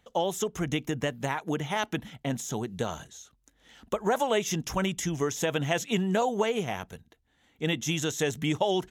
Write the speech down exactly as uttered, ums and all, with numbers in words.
also predicted that that would happen, and so it does. But Revelation twenty-two verse seven has in no way happened. In it, Jesus says, "Behold,